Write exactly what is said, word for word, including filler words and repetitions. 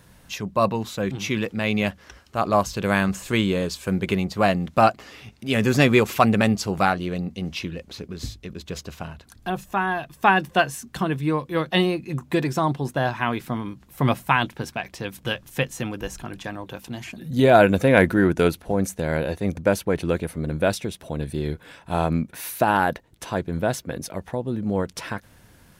bubble, so mm. Tulip Mania. That lasted around three years from beginning to end. But, you know, there was no real fundamental value in, in tulips. It was it was just a fad. A fa- fad that's kind of your, your... Any good examples there, Howie, from, from a fad perspective that fits in with this kind of general definition? Yeah, and I think I agree with those points there. I think the best way to look at it from an investor's point of view, um, fad-type investments are probably more tactical.